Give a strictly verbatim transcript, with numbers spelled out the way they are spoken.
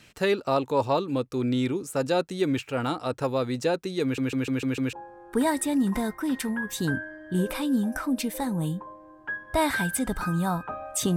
Ethyl alcohol ಮತ್ತು ನೀರು ಸಜಾತೀಯ ಮಿಶ್ರಣ ಅಥವಾ ವಿಜಾತೀಯ ಮಿಶ್ರಣ. 不要将您的贵重物品离开您控制范围。带孩子的朋友，请